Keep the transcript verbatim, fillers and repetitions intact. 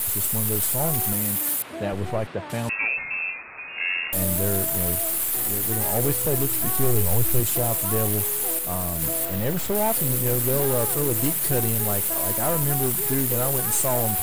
Just one of those songs, man, that was like the found. And they're, you know, they're, they're gonna always play "Looks to Kill." They're gonna always play "Shout the Devil." Um, and every so often, you know, they'll uh, throw a deep cut in. Like, like I remember, dude, when I went and saw them